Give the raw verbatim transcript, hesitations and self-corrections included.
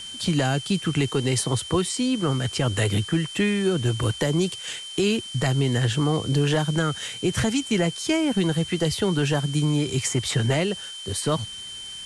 qu'il a acquis toutes les connaissances possibles en matière d'agriculture, de botanique et d'aménagement de jardin. Et très vite, il acquiert une réputation de jardinier exceptionnelle, de sorte